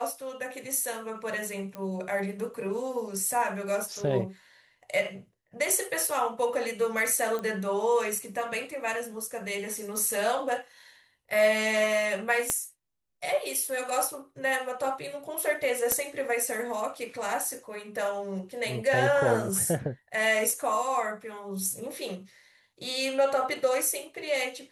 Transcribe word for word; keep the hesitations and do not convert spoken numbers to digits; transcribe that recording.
gosto daquele samba, por exemplo, Arlindo Cruz, sabe? Eu gosto Sei. é, desse pessoal, um pouco ali do Marcelo D dois, que também tem várias músicas dele assim no samba. É, mas é isso, eu gosto, né? Meu top um com certeza sempre vai ser rock clássico, então, que nem Não tem como. Guns, é, Scorpions, enfim. E meu top dois sempre é tipo